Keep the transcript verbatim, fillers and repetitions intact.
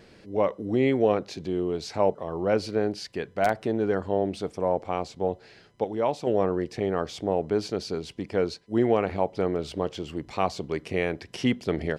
What we want to do is help our residents get back into their homes if at all possible, but we also want to retain our small businesses because we want to help them as much as we possibly can to keep them here.